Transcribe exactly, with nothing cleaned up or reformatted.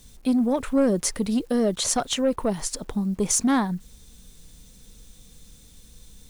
In what words could he urge such a request upon this man?